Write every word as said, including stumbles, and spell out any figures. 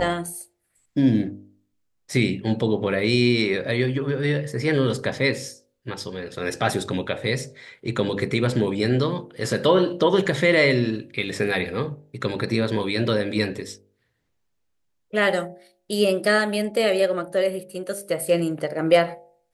estás? Mm, sí, un poco por ahí. eh, Yo, yo, yo- se hacían los cafés, más o menos, son espacios como cafés, y como que te ibas moviendo. O sea, todo el, todo el café era el, el escenario, ¿no? Y como que te ibas moviendo de ambientes. Claro. Y en cada ambiente había como actores distintos y te hacían intercambiar.